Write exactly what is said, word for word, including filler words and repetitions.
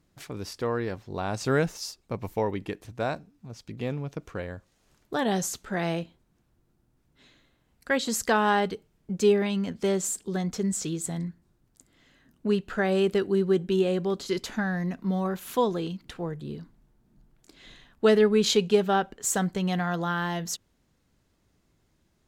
for the story of Lazarus. But before we get to that, let's begin with a prayer. Let us pray. Gracious God, during this Lenten season, we pray that we would be able to turn more fully toward you. Whether we should give up something in our lives,